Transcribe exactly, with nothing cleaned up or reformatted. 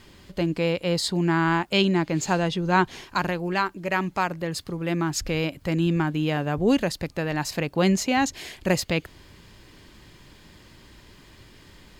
que és una eina que ens ha d'ajudar a regular gran part dels problemes que tenim a dia d'avui respecte de les freqüències, respecte